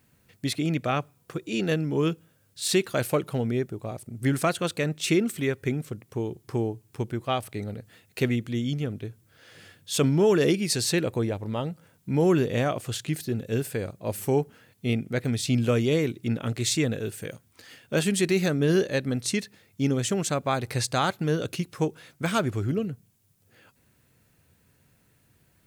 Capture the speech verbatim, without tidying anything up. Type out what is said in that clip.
Vi skal egentlig bare på en eller anden måde sikre, at folk kommer mere i biografen. Vi vil faktisk også gerne tjene flere penge for, på, på, på biografgængerne. Kan vi blive enige om det? Så målet er ikke i sig selv at gå i abonnement. Målet er at få skiftet en adfærd og få en, hvad kan man sige, en loyal, en engagerende adfærd. Og jeg synes, at det her med, at man tit i innovationsarbejde kan starte med at kigge på, hvad har vi på hylderne?